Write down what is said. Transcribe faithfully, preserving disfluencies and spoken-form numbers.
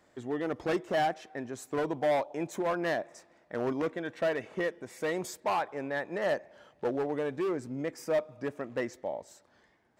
is we're going to play catch and just throw the ball into our net. And we're looking to try to hit the same spot in that net, but what we're going to do is mix up different baseballs.